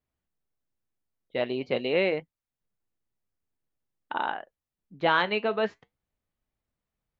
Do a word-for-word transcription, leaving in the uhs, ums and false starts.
चलिए चलिए। आ, जाने का बस